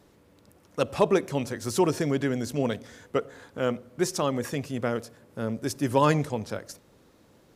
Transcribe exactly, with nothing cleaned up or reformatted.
The public context, the sort of thing we're doing this morning, but um, this time we're thinking about um, this divine context.